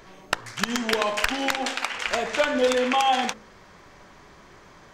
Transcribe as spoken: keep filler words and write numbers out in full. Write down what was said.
Diwaku est un élément important.